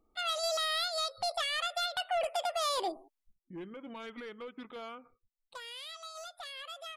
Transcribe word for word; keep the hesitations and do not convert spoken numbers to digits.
என்னதுமா இதுல என்ன வச்சிருக்கா?